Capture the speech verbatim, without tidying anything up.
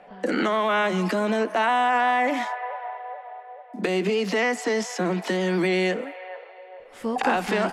And no, I ain't gonna lie, baby, this is something real. I feel